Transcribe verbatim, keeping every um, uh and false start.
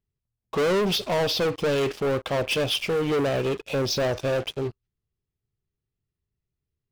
Groves also played for Colchester United and Southampton.